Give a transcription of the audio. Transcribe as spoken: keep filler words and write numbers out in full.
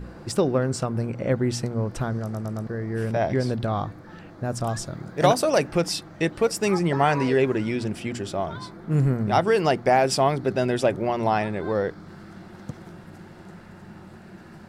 You still learn something every single time you're on the number. You're in, you're in the D A W. That's awesome. It and also like puts it puts things in your mind that you're able to use in future songs. Mm-hmm. You know, I've written like bad songs, but then there's like one line in it where